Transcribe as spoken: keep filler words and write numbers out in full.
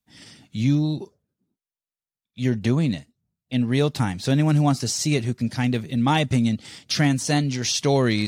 you, you're doing it in real time. So anyone who wants to see it, who can kind of, in my opinion, transcend your stories